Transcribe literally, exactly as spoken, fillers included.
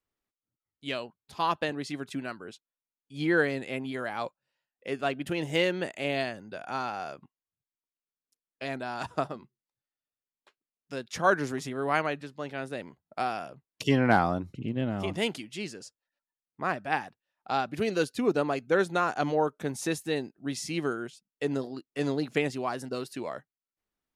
you know, top end receiver two numbers year in and year out. It's like between him and uh, and uh, um, the Chargers receiver. Why am I just blanking on his name? Uh, Keenan Allen. Keenan Allen. Keenan, thank you, Jesus. My bad. Uh, between those two of them, like there's not a more consistent receivers in the in the league fantasy wise than those two are.